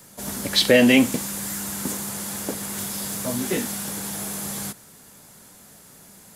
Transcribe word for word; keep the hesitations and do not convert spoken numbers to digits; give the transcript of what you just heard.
expanding from within.